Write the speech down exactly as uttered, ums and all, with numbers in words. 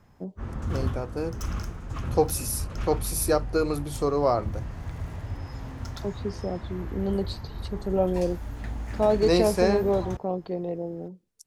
Neydi adı? Topsis. Topsis yaptığımız bir soru vardı. Topsis yaptım. İnanın hiç, hiç hatırlamıyorum. Ta geçen Neyse. sene gördüm kanka önerimi.